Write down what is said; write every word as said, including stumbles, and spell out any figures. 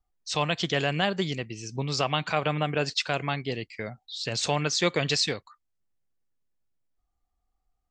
Sonraki gelenler de yine biziz. Bunu zaman kavramından birazcık çıkarman gerekiyor. Yani sonrası yok, öncesi yok.